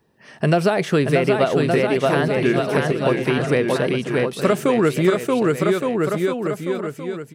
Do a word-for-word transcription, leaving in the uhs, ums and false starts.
And there's actually very little very can't do with Catholic Page website. For a full review, a full review, a full review, a full review, a full review.